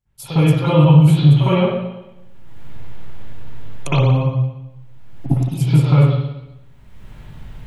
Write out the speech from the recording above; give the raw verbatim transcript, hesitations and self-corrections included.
Zwar jetzt gerade noch ein bisschen teuer, aber ist jetzt halt